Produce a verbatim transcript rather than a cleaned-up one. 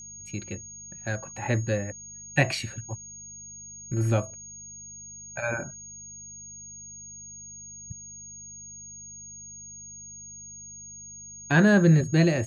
كتير كده. آه، كنت أحب آه، أكشف الموضوع. بالظبط. آه، أنا بالنسبة لي